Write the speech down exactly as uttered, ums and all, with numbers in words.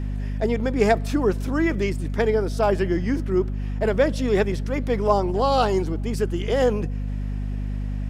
And you'd maybe have two or three of these, depending on the size of your youth group. And eventually you have these great big long lines with these at the end.